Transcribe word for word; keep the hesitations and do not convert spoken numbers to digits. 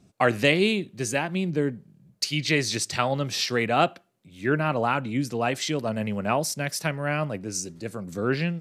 Are they, does that mean they're, T J's just telling them straight up, you're not allowed to use the life shield on anyone else next time around? Like, this is a different version